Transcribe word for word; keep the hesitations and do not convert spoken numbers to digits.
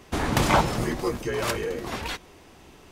Reaper K I A.